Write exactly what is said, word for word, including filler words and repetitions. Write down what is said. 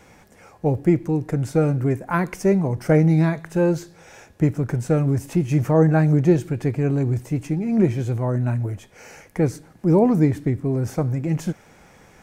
or people concerned with acting or training actors, people concerned with teaching foreign languages, particularly with teaching English as a foreign language. Because with all of these people there's something interesting.